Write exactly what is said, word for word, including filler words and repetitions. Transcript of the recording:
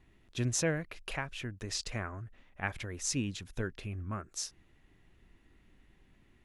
Genseric captured this town after a siege of thirteen months.